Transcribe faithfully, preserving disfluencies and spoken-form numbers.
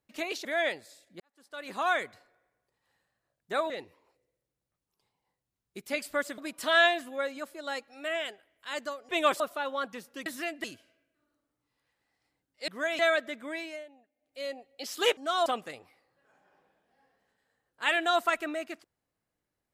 Education, experience. You have to study hard. There will be. It takes perseverance. There will be times where you'll feel like, man, I don't know if I want this degree. It's great. There a degree in, in, in sleep? No, something. I don't know if I can make it.